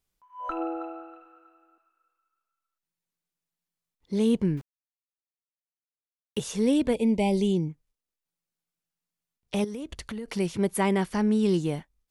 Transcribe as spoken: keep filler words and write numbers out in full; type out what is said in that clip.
Leben. Ich lebe in Berlin. Er lebt glücklich mit seiner Familie.